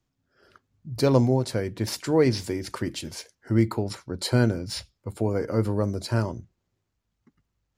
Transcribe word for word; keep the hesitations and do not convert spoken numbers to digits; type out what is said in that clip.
Delamorte destroys these creatures, who he calls "returners", before they overrun the town.